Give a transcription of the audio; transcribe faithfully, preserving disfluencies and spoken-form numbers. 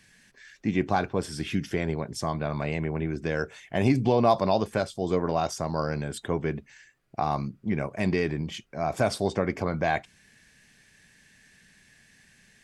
D J Platypus is a huge fan. He went and saw him down in Miami when he was there, and he's blown up on all the festivals over the last summer. And as COVID, um, you know, ended and uh, festivals started coming back,